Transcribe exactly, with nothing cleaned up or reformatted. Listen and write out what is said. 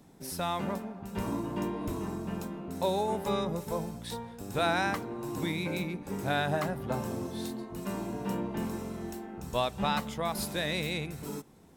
Sorrow over folks that we have lost, but by trusting